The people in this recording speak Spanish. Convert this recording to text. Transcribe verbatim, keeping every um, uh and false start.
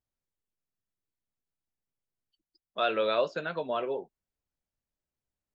Al logado suena como algo,